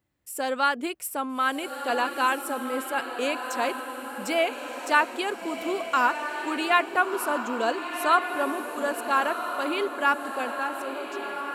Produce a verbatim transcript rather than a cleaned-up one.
सर्वाधिक सम्मानित कलाकारसभमे सँ एक छथि जे चाक्यर कूथू आ कुडियाट्टम सँ जुड़ल सभ प्रमुख पुरस्कारक पहिल प्राप्तकर्ता सेहो छथि।